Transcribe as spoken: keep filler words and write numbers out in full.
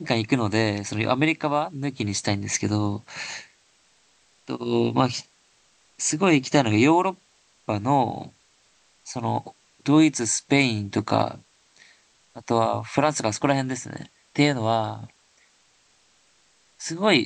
間行くので、そのアメリカは抜きにしたいんですけど、と、まあ、ひすごい行きたいのがヨーロッパの、その、ドイツ、スペインとか、あとはフランスとかそこら辺ですね。っていうのは、すごい